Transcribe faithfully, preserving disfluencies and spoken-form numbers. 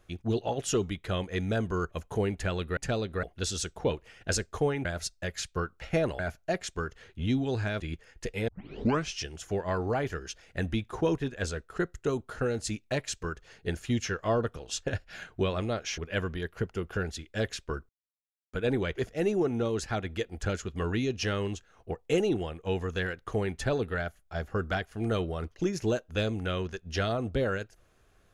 will also become a member of Cointelegraph. Telegram. This is a quote. As a Cointelegraph's expert panel expert, you will have to answer questions for our writers and be quoted as a cryptocurrency expert in future articles. Well, I'm not sure would ever be a cryptocurrency expert. But anyway, if anyone knows how to get in touch with Maria Jones or anyone over there at Cointelegraph, I've heard back from no one, please let them know that John Barrett